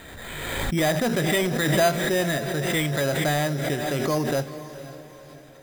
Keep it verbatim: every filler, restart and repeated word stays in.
Yeah, it's just a shame for Dustin. It's a shame for the fans because the goal just